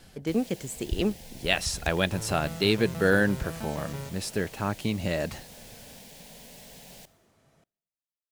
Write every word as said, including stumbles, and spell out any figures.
I didn't get to see. Yes, I went and saw David Byrne perform, Mister Talking Head.